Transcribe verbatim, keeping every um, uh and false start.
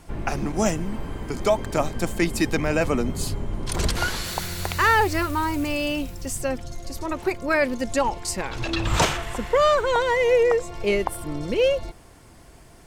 And when the Doctor defeated the Malevolence. Oh, don't mind me. Just uh, just want a quick word with the Doctor. Surprise! It's me.